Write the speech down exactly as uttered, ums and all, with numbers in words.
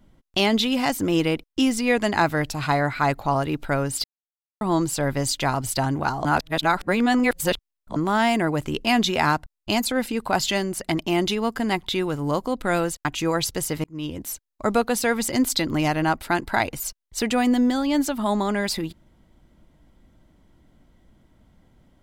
Angie has made it easier than ever to hire high-quality pros to get home service jobs done well. Online or with the Angie app, answer a few questions, and Angie will connect you with local pros at your specific needs. Or book a service instantly at an upfront price. So join the millions of homeowners who